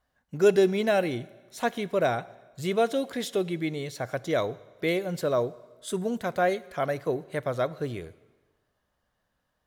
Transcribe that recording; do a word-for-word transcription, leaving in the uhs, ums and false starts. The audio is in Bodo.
गोदोमिनारि साखीफोरा जिबाजौ ख्रीष्टगिबिनि साखाथियाव बे ओनसोलाव सुबुंथाथाय थानायखौ हेफाजाब होयो।